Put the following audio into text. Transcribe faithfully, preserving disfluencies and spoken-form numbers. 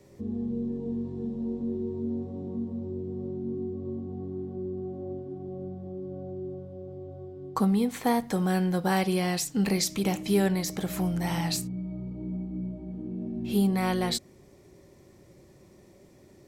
Comienza tomando varias respiraciones profundas. Inhalas